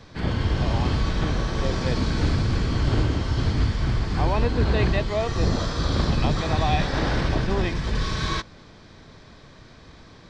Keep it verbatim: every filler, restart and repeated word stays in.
I wanted to take that road, but I'm not gonna lie, I'm doing.